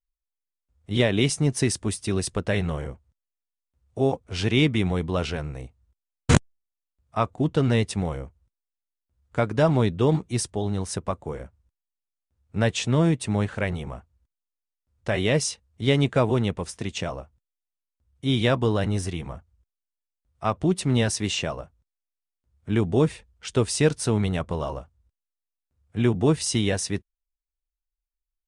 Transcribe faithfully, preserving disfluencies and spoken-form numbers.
Я лестницей спустилась потайною. О, жребий мой блаженный! Окутанная тьмою, когда мой дом исполнился покоя, ночною тьмой хранимо. Таясь, я никого не повстречала, и я была незрима, а путь мне освещала любовь, что в сердце у меня пылала. Любовь сия свят.